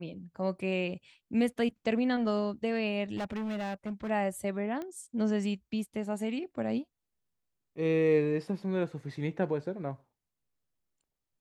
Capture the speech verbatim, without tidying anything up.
bien. Como que me estoy terminando de ver la primera temporada de Severance. No sé si viste esa serie por ahí. Eh, ¿esa es una de los oficinistas, puede ser? No.